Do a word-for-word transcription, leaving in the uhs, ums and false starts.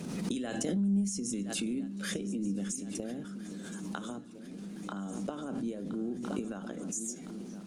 Il a terminé ses études pré-universitaires à Parabiago et Varese.